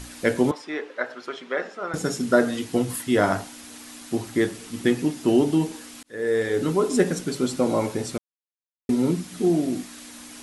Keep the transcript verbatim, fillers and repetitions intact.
É como se as pessoas tivessem essa necessidade de confiar, porque o tempo todo, é, não vou dizer que as pessoas estão mal intencionadas, muito